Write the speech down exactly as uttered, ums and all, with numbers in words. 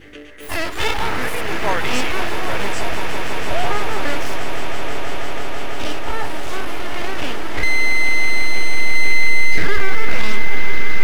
You've already seen the credits.